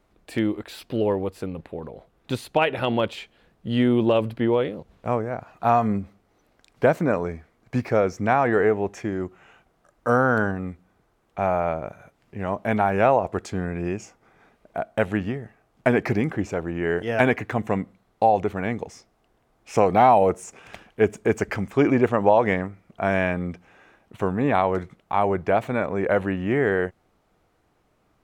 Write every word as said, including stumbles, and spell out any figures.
to explore what's in the portal, despite how much you loved B Y U? Oh yeah, um, definitely, because now you're able to earn, uh, you know, N I L opportunities every year, and it could increase every year, yeah. and it could come from all different angles. So now it's it's it's a completely different ballgame, and for me, I would I would definitely every year